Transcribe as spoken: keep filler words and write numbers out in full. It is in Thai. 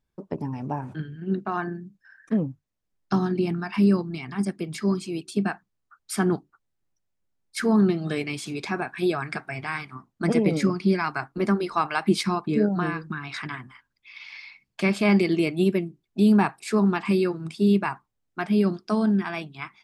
เป็นยังไงบ้างอืมตอนอืมตอนเรียนมัธยมเนี่ยน่าจะเป็นช่วงชีวิตที่แบบสนุกช่วงหนึ่งเลยในชีวิตถ้าแบบให้ย้อนกลับไปได้เนาะมันอืจะเป็นช่วงที่มเราแบบไม่ต้องมีความรับผิดชอบเยอือะมากมามยขนาดนั้นแค่แค่เรียนเรียนยิ่งเป็นยิ่งแบบช่วงมัธยมที่แบบมัธยมต้นอะไรอย่างเงี้ย